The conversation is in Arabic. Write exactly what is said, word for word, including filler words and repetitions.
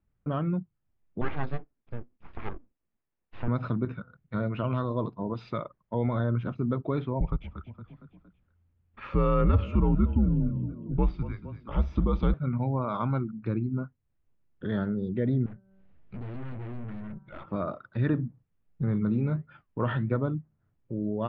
عنه واحنا ساكت في مدخل بيتها. يعني هي مش عامله حاجه غلط، هو بس هو ما هي مش قافل الباب كويس، وهو ما خدش باله. فنفسه راودته وبص تاني، حس بقى ساعتها ان هو عمل جريمه، يعني جريمه. فهرب من المدينه وراح الجبل،